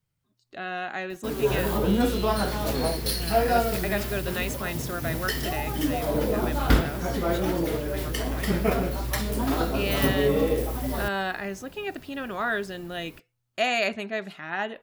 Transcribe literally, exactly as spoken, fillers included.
Uh, I was looking at the, uh, I, was, I got to go to the Nice Wine store by work today because I work at my mom's house. And uh, I was looking at the Pinot Noirs and like, A, I think I've had